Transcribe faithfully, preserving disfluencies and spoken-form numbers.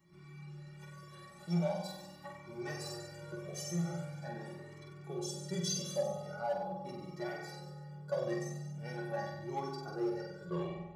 Iemand die met de postuur en de constitutie van Herhaal in die tijd kan dit relatief nooit alleen hebben gedaan.